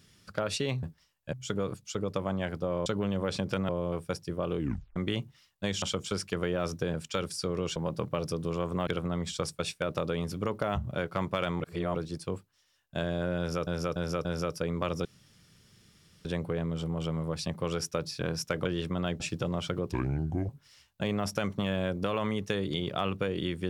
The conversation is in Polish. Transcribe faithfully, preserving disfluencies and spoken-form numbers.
w Kasi w przygotowaniach do, szczególnie właśnie ten festiwalu U M B. No i nasze wszystkie wyjazdy w czerwcu ruszą, bo to bardzo dużo w najpierw na Mistrzostwa Świata do Innsbrucka, kamperem rodziców, za, za, za, za co im bardzo dziękujemy, że możemy właśnie korzystać z tego. Byliśmy najbliżsi do naszego treningu. No i następnie Dolomity i Alpy i